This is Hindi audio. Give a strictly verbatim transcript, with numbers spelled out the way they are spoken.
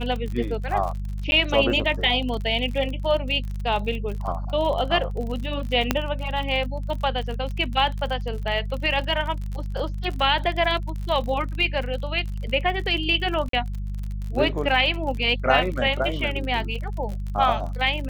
मतलब जी बिजनेस होता है ना, हाँ छह चौबीस महीने का हफ्ते टाइम होता है, यानी ट्वेंटी फोर वीक्स का, बिल्कुल। हाँ हाँ तो अगर हाँ वो जो जेंडर वगैरह है वो कब पता चलता है? उसके बाद पता चलता है। तो फिर अगर हम उस उसके बाद अगर आप उसको अबॉर्ट भी कर रहे हो तो वो एक देखा जाए तो इलीगल हो गया, वो एक बिल्कुल क्राइम हो गया, एक क्राइम क्राइम है क्राइम की क्राइम है श्रेणी में आ बिल्कुल गई ना वो। हाँ हाँ हाँ क्राइम है।